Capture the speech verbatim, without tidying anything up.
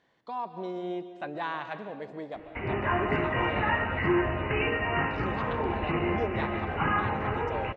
ก็มีสัญญาครับที่ผมไปคุยกับกับลูกค้าไว้คือถ้าหากเรื่องใหญ่ครับขอบคุณมากนะครับที่เจอ